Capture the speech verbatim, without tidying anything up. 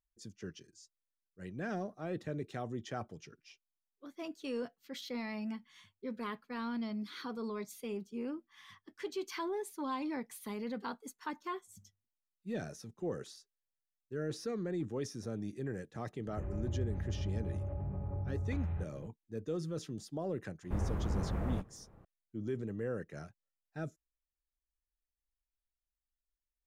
of churches. Right now, I attend a Calvary Chapel church. Well, thank you for sharing your background and how the Lord saved you. Could you tell us why you're excited about this podcast? Yes, of course. There are so many voices on the internet talking about religion and Christianity. I think, though, that those of us from smaller countries, such as us Greeks, who live in America, have